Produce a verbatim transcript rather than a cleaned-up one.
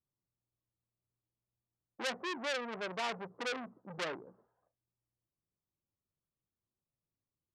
E aqui veio, na verdade, três ideias.